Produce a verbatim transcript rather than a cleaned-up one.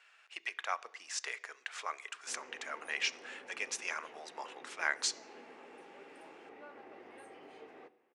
He picked up a pea stick and flung it with some determination against the animal's mottled flanks.